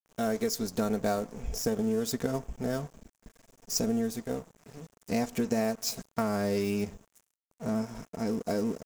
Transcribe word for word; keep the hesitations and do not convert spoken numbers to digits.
uh, I guess was done about seven years ago now. Seven years ago. Mm-hmm. After that, I, uh, I, I,